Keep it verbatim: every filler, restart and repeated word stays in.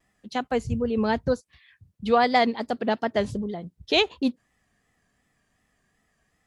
capai seribu lima ratus jualan atau pendapatan sebulan. Okay.